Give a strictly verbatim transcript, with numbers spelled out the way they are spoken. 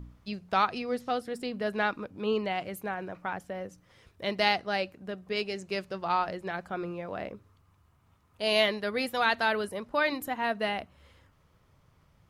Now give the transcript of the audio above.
you thought you were supposed to receive does not m- mean that it's not in the process. And that, like, the biggest gift of all is not coming your way. And the reason why I thought it was important to have that